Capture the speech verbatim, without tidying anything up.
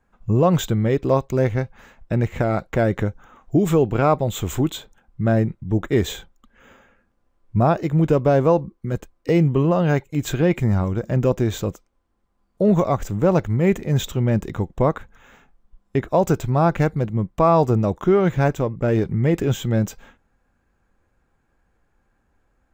langs de meetlat leggen en ik ga kijken hoeveel Brabantse voet mijn boek is. Maar ik moet daarbij wel met één belangrijk iets rekening houden en dat is dat ongeacht welk meetinstrument ik ook pak, ik altijd te maken heb met een bepaalde nauwkeurigheid waarbij het meetinstrument